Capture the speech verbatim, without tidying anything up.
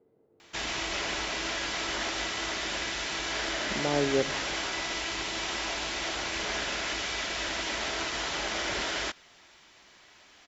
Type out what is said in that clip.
Майер.